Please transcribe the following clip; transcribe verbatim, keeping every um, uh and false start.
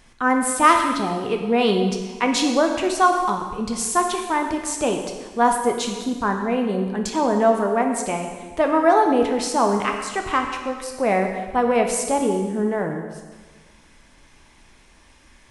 On Saturday, it rained, and she worked herself up into such a frantic state, lest it should keep on raining until and over Wednesday, that Marilla made her sew an extra patchwork square by way of steadying her nerves.